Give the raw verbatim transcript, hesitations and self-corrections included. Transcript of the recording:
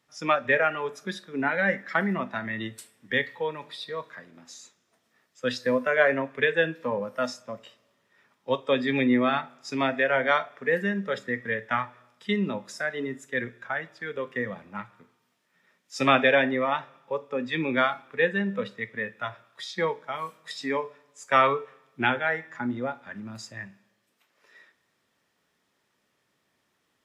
妻デラの美しく長い髪のために別光の櫛を買います。そしてお互いのプレゼントを渡すとき、夫ジムには妻デラがプレゼントしてくれた金の鎖につける懐中時計はなく、妻デラには夫ジムがプレゼントしてくれた櫛を買う、櫛を使う長い髪はありません。